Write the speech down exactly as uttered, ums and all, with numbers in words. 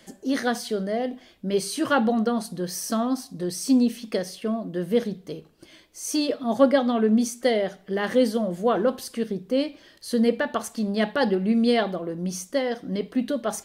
irrationnelle, mais surabondance de sens, de signification, de vérité. Si, en regardant le mystère, la raison voit l'obscurité, ce n'est pas parce qu'il n'y a pas de lumière dans le mystère, mais plutôt parce